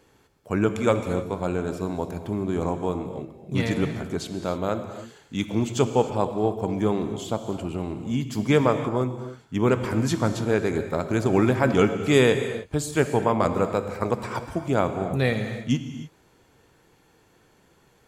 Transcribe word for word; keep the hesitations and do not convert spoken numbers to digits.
권력기관 개혁과 관련해서 뭐 대통령도 여러 번 의지를 예. 밝혔습니다만 이 공수처법하고 검경 수사권 조정 이 두 개만큼은 이번에 반드시 관철해야 되겠다. 그래서 원래 한 열 개 패스트트랙 법안 만들었다 다른 거 다 포기하고 네. 이